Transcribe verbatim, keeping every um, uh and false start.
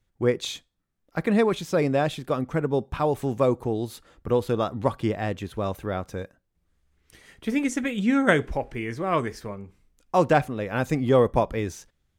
which I can hear what she's saying there. She's got incredible, powerful vocals, but also that rockier edge as well throughout it. Do you think it's a bit Euro-poppy as well, this one? Oh, definitely. And I think Europop is